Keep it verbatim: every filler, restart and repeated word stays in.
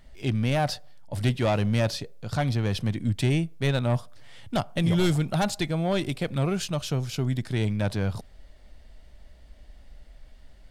in maart, of dit jaar in maart, gang ze geweest met de U T, weet je dat nog? Nou, en die ja. Leuven, hartstikke mooi. Ik heb naar rust nog zo, zo weer gekregen dat de